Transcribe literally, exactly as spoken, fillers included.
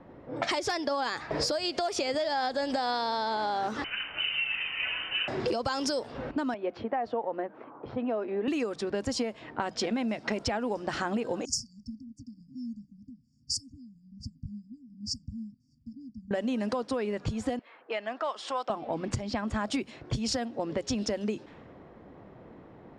还算多啦，所以多写这个真的有帮助。那么也期待说，我们心有余力有足的这些啊、呃、姐妹们可以加入我们的行列，我们一起来推动这个有意义的活动，社会我们小朋友，让我们小朋友的阅读能力能够做一个提升，也能够缩短我们城乡差距，提升我们的竞争力。